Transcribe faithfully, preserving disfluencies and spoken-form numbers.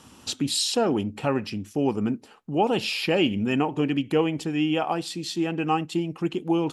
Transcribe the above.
must be so encouraging for them. And what a shame they're not going to be going to the uh, I C C Under nineteen Cricket World